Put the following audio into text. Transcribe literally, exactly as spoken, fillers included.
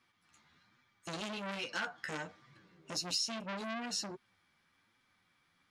The Anyway Up Cup has received numerous awards.